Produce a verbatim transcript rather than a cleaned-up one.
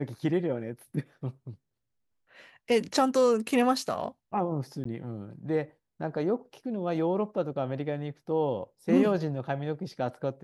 時切れるよね、つって。え、ちゃんと切れました？あ、うん、普通に。うん。で、なんかよく聞くのはヨーロッパとかアメリカに行くと、西洋うん。人の髪の毛しか扱って